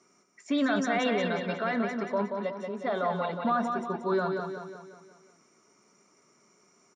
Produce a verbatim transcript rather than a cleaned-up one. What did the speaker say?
siin on säilinud nii kalmistukompleksi iseloomulik maastikukujundus